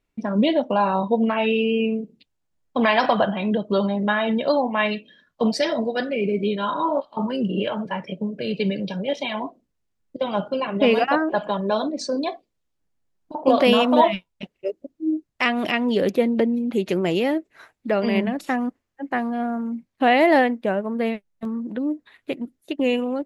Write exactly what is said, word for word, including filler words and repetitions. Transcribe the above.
Chẳng biết được là hôm nay hôm nay nó còn vận hành được rồi ngày mai nhỡ hôm nay ông sếp ông có vấn đề gì gì đó ông ấy nghỉ ông giải thể công ty thì mình cũng chẳng biết sao á. Nói chung là cứ làm cho Thì mấy tập có tập đoàn lớn thì sướng nhất, phúc công lợi ty nó em là tốt. kiểu ăn ăn dựa trên bên thị trường Mỹ á. Đợt này Ừ. nó tăng nó tăng um, thuế lên, trời, công ty em đúng chết, chết nghiêng luôn á.